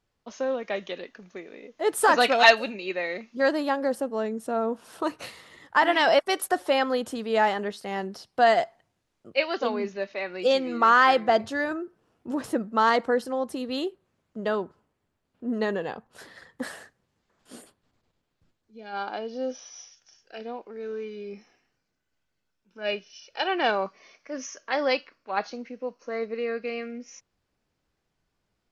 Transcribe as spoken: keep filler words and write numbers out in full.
Also, like, I get it completely. It sucks. Like, I wouldn't either. You're the younger sibling, so like, I don't know. If it's the family T V, I understand, but it was in, always the family T V. In my bedroom with my personal T V, no, no, no, no. Yeah, I just, I don't really, like, I don't know, because I like watching people play video games.